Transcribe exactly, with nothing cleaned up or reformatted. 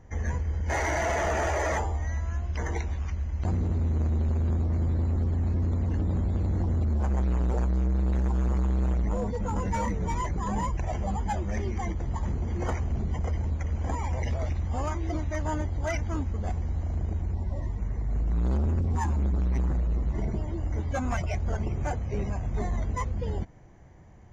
Someone gets on his foot, do you know?